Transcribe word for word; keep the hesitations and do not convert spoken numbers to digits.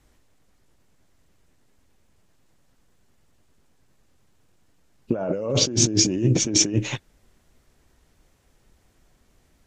Claro, sí, sí, sí, sí, sí.